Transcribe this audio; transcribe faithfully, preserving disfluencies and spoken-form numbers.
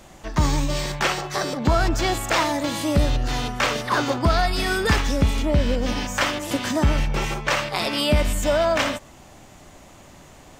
I'm the one just out of view. I'm the one you're looking through. So close and yet so